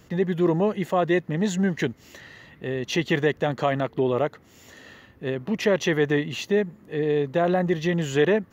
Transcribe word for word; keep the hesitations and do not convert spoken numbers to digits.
bir durumu ifade etmemiz mümkün. E, çekirdekten kaynaklı olarak. E, bu çerçevede işte e, değerlendireceğiniz üzere